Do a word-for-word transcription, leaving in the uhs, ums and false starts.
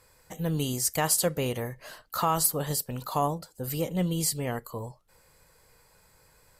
Vietnamese gastarbeiter caused what has been called the Vietnamese miracle.